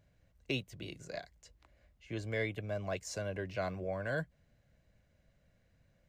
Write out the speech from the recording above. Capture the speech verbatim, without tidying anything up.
Eight to be exact. She was married to men like Senator John Warner,